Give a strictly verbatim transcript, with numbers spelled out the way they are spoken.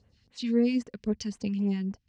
She raised a protesting hand.